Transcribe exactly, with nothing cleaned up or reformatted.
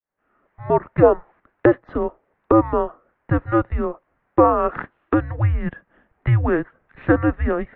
Morgan, eto, yma, defnyddio, bach, yn wir, diwedd, llenyddiaeth.